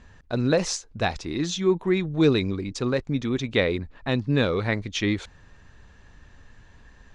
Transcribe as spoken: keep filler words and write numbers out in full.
Unless, that is, you agree willingly to let me do it again, and no handkerchief.